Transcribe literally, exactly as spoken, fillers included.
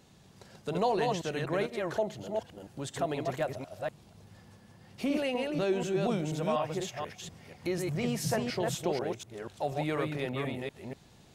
The knowledge that a great continent was coming together. Healing those wounds of our history is the central story of the European Union.